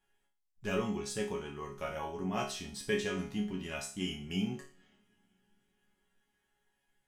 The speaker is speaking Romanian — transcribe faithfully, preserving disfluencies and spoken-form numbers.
De-a lungul secolelor care au urmat și în special în timpul dinastiei Ming,